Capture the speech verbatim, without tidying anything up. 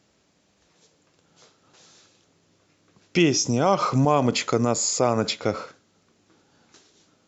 песня ах мамочка на саночках